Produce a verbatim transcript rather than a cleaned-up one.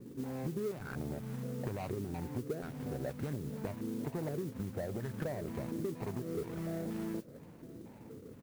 Ideale, quella romantica della pianista e quella ritmica ed elettronica del produttore.